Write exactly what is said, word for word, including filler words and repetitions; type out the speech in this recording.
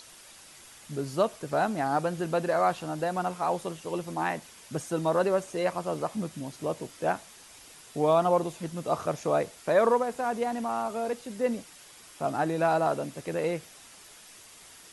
بالظبط فاهم، يعني انا بنزل بدري قوي عشان انا دايما الحق اوصل الشغل في ميعاد. بس المره دي بس ايه، حصل زحمه مواصلات وبتاع، وانا برضو صحيت متاخر شويه، فهي الربع ساعه دي يعني ما غيرتش الدنيا. فقام قال لي لا لا ده انت كده ايه،